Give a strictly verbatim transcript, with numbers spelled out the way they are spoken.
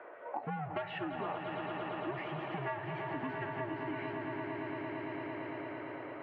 Bachelor, aussi scénariste de certaines séries.